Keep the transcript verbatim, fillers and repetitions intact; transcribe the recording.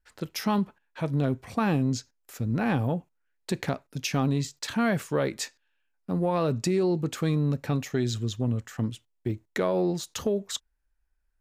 that Trump had no plans, for now, to cut the Chinese tariff rate. And while a deal between the countries was one of Trump's big goals, talks